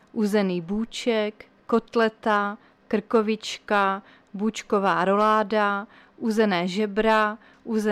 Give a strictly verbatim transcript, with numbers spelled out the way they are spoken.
uzený bůček, kotleta, krkovička, bůčková roláda, uzené žebra, uzené